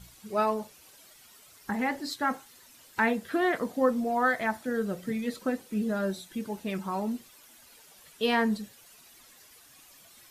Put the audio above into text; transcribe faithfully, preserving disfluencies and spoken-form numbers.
well, I had to stop. I couldn't record more after the previous clip because people came home. And